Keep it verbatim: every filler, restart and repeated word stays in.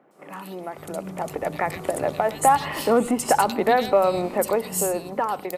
გამიმართლა დაპირებ გაგრძელებას და როდის აპირებ თქოს დააპირებ